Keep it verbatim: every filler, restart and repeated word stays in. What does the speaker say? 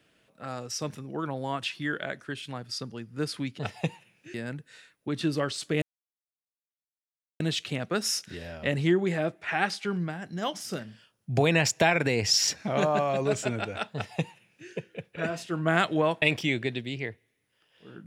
uh, something that we're going to launch here at Christian Life Assembly this weekend, which is our Spanish campus. Yeah. And here we have Pastor Matt Nelson. Buenas tardes. Oh, listen to that. Pastor Matt, welcome. Thank you. Good to be here. We're